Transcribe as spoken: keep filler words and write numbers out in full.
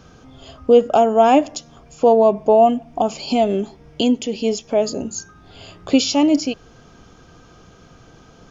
We've arrived for we're born of him into his presence. Christianity